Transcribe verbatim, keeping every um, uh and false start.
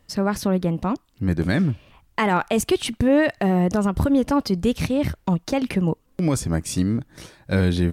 savoir sur le gagne-pain. Mais de même. Alors, est-ce que tu peux, euh, dans un premier temps, te décrire en quelques mots ? Moi, c'est Maxime. Euh, j'ai